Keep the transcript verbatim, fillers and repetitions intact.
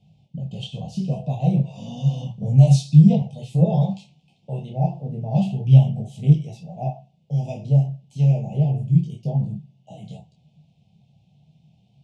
La cage thoracique, alors pareil, on inspire très fort hein, au, démarrage, au démarrage pour bien gonfler, et à ce moment-là, on va bien tirer en arrière, le but étant de, avec un